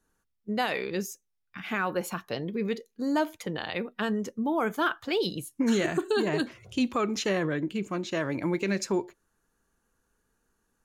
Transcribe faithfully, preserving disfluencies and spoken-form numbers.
knows how this happened, we would love to know, and more of that, please. Yeah, yeah. Keep on sharing, keep on sharing. And we're going to talk